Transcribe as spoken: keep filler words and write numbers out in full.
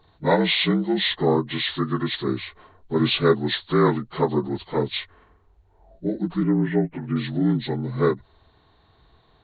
Not a single scar disfigured his face, but his head was fairly covered with cuts. What would be the result of these wounds on the head?